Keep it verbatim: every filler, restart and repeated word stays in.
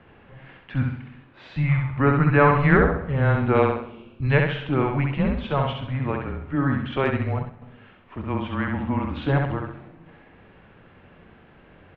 to see brethren down here, and uh, next uh, weekend sounds to be like a very exciting one for those who are able to go to the sampler.